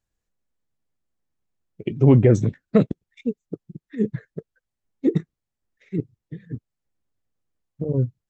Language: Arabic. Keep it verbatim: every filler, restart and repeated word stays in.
دوب الجزمة.